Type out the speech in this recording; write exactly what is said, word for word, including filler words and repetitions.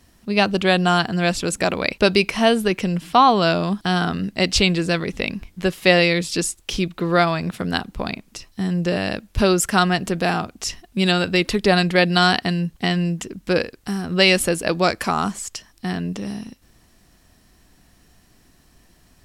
We got the dreadnought and the rest of us got away. But because they can follow, um, it changes everything. The failures just keep growing from that point. And uh, Poe's comment about, you know, that they took down a dreadnought and, and but uh, Leia says, at what cost? And uh,